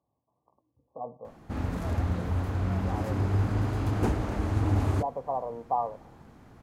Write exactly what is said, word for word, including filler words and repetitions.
Exacto. Ya, ya te sale rentable.